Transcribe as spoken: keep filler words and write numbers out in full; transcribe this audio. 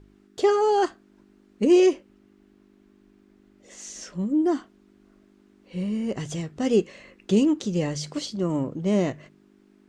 キャー、えー、そんな。へえ、あ、じゃあやっぱり元気で足腰のね、